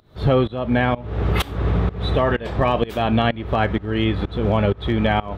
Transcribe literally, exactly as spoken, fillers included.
hose up now. Started at probably about ninety-five degrees. It's at one oh two now.